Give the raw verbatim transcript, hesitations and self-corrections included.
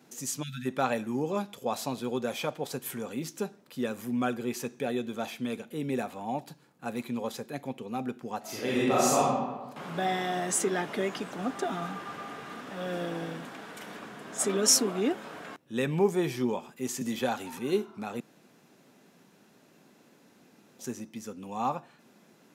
L'investissement de départ est lourd, trois cents euros d'achat pour cette fleuriste qui avoue malgré cette période de vache maigre aimer la vente avec une recette incontournable pour attirer les passants. Ben, c'est l'accueil qui compte, hein. euh, c'est le sourire. Les mauvais jours, et c'est déjà arrivé, Marie, ces épisodes noirs,